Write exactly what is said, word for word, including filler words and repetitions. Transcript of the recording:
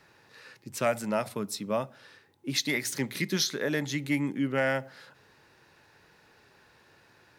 Die Zahlen sind nachvollziehbar. Ich stehe extrem kritisch L N G gegenüber.